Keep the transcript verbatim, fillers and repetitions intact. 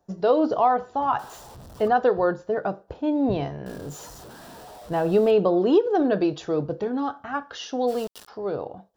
those are thoughts. In other words, they're opinions. Now, you may believe them to be true, but they're not actually true.